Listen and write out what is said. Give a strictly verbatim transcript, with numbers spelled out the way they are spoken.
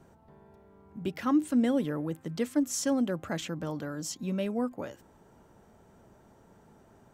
Become familiar with the different cylinder pressure builders you may work with.